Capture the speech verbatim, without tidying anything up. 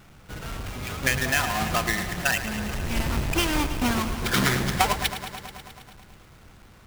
Maybe now on top of your tank.